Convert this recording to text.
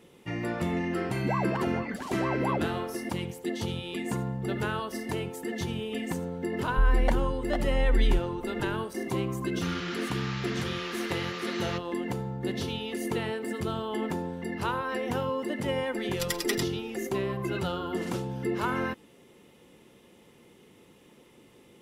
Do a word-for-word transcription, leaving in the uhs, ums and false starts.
The mouse takes the cheese, the mouse takes the cheese. Hi-ho, the dairy-o, the mouse takes the cheese. The cheese stands alone, the cheese stands alone. Hi-ho, the dairy-o, the cheese stands alone. Hi